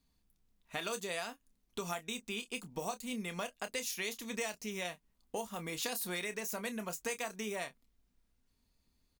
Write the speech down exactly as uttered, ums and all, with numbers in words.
Hello ਜਯਾ, ਤੁਹਾਡੀ ਧੀ ਇੱਕ ਬਹੁਤ ਹੀ ਨਿਮਰ ਅਤੇ ਸ੍ਰੇਸ਼ਠ ਵਿਦਿਆਰਥੀ ਹੈ। ਉਹ ਹਮੇਸ਼ਾ ਸਵੇਰੇ ਦੇ ਸਮੇਂ ਨਮਸਤੇ ਕਰਦੀ ਹੈ।